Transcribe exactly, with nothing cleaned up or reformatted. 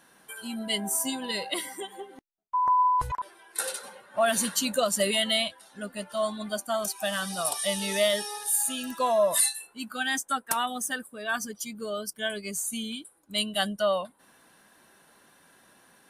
Invencible. Ahora sí, chicos, se viene lo que todo el mundo ha estado esperando, el nivel cinco. Y con esto acabamos el juegazo, chicos. Claro que sí, me encantó.